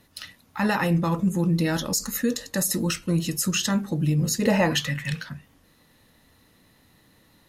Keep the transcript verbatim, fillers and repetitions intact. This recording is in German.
Alle Einbauten wurden derart ausgeführt, dass der ursprüngliche Zustand problemlos wiederhergestellt werden kann.